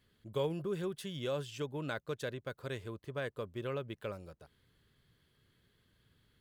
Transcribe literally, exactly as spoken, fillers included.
ଗୌଣ୍ଡୁ ହେଉଛି ୟଅସ୍ ଯୋଗୁଁ ନାକ ଚାରିପାଖରେ ହେଉଥିବା ଏକ ବିରଳ ବିକଳାଙ୍ଗତା ।